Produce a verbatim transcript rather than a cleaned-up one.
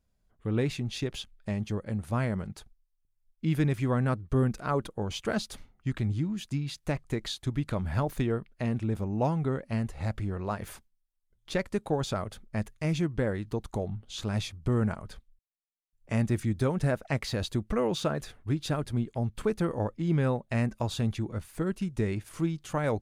relationships, and your environment. Even if you are not burnt out or stressed, you can use these tactics to become healthier and live a longer and happier life. Check the course out at azureberry.com slash burnout. And if you don't have access to Pluralsight, reach out to me on Twitter or email and I'll send you a thirty-day free trial